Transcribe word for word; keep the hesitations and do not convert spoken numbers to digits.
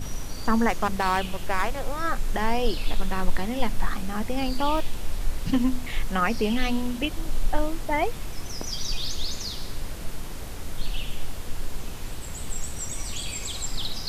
Xong lại còn đòi một cái nữa. Đây, lại còn đòi một cái nữa là phải nói tiếng Anh tốt. Nói tiếng Anh biết. Ừ, đấy.